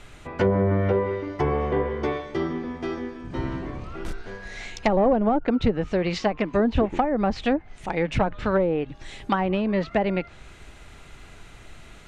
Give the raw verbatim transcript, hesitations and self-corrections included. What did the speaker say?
Hello and welcome to the thirty-second Burnsville Fire Muster Fire Truck Parade. My name is Betty Mc...